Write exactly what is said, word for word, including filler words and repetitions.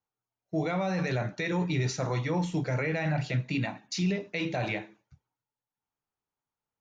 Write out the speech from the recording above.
Jugaba de delantero y desarrolló su carrera en Argentina, Chile e Italia.